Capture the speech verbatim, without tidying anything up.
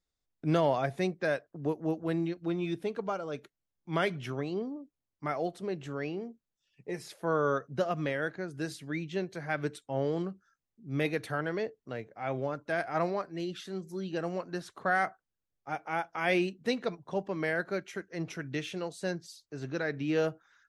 No, I think that w- w- when you when you think about it, like my dream, my ultimate dream is for the Americas, this region, to have its own mega tournament. Like I want that. I don't want Nations League. I don't want this crap. I I, I think Copa America tr- in traditional sense is a good idea.